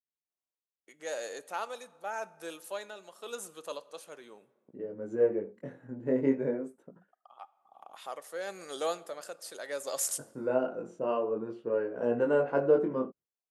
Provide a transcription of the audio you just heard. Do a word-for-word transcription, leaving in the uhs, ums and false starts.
جا اتعملت بعد الفاينل ما خلص ب تلتاشر يوم. يا مزاجك ده ايه ده يا اسطى؟ ع- حرفيا لو انت ما خدتش الاجازه اصلا. لا صعبة ده شوية، يعني انا لحد دلوقتي ما